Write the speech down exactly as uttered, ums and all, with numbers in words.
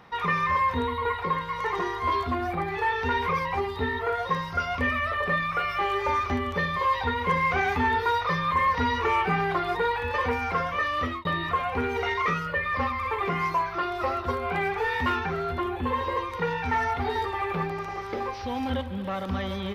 Số mất bar mây